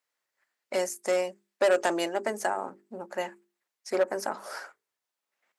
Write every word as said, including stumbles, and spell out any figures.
Este, pero también lo he pensado, no crea, sí lo he pensado.